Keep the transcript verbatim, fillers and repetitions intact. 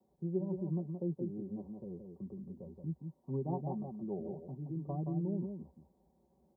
He would have as much faith as necessary for complete negation, and without that much law, as is implied in law.